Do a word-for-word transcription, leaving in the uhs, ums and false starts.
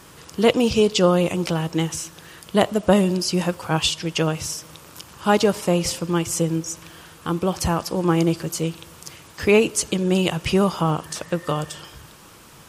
Let me hear joy and gladness. Let the bones you have crushed rejoice. Hide your face from my sins and blot out all my iniquity. Create in me a pure heart, O God,